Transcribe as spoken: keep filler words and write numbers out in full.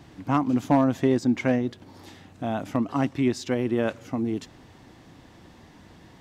Department of Foreign Affairs and Trade, uh, from I P Australia, from the